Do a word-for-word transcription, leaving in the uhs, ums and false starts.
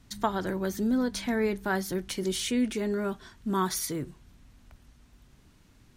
His father was a military advisor to the Shu general Ma Su.